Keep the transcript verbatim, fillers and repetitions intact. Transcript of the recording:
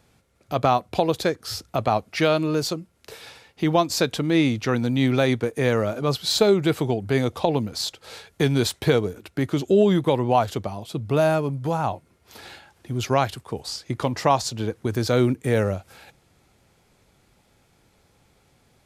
about politics, about journalism. He once said to me during the New Labour era, it must be so difficult being a columnist in this period because all you've got to write about are Blair and Brown. He was right, of course. He contrasted it with his own era